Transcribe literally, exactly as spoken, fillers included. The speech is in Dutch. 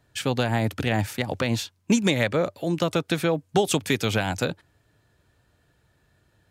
Dus wilde hij het bedrijf ja, opeens niet meer hebben, omdat er te veel bots op Twitter zaten.